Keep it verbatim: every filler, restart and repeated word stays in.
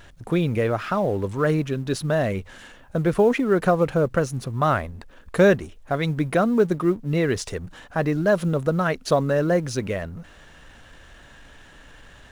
The Queen gave a howl of rage and dismay, and before she recovered her presence of mind, Curdie, having begun with the group nearest him, had eleven of the knights on their legs again.